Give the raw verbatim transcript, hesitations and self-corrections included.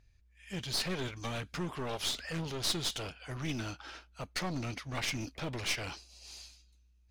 It is headed by Prokhorov's elder sister, Irina, a prominent Russian publisher.